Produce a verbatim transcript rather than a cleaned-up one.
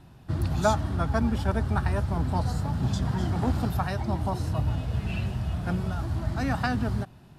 لا، ده كان بيشاركنا حياتنا الخاصة، مش بيدخل في حياتنا الخاصة، كان أي حاجة